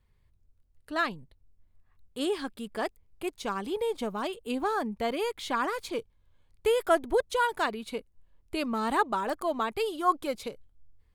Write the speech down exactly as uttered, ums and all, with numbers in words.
Client, "એ હકીકત કે ચાલીને જવાય એવા અંતરે એક શાળા છે, તે એક અદ્ભુત જાણકારી છે. તે મારા બાળકો માટે યોગ્ય છે."